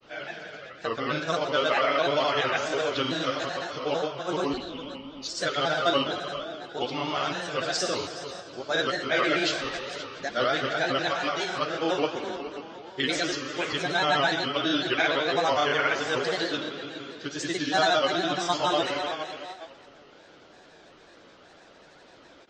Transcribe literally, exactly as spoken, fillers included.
فمن تقبل على الله عز وجل استقبل واطمأن فاستوى وقد ما يعيش ذلك كان حقيقة وقوة إذا كنت ما يقبل على الله عز وجل في الاستجابة للمصالح